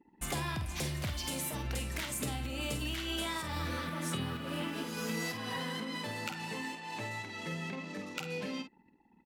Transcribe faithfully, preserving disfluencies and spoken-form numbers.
Точки соприкосновения.